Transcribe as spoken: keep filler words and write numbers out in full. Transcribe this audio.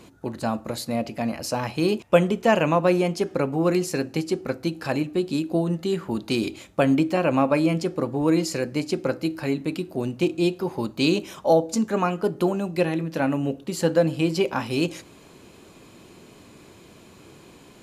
पुढचा प्रश्न या ठिकाणी असा आहे, पंडिता रमाबाई यांचे प्रभूवरील श्रद्धेचे प्रतीक खालीलपैकी कोणते होते? पंडिता रमाबाई यांचे प्रभूवरील श्रद्धेचे प्रतीक खालीलपैकी कोणते एक होते? ऑप्शन क्रमांक दोन योग्य राहील मित्रांनो, मुक्ती सदन हे जे आहे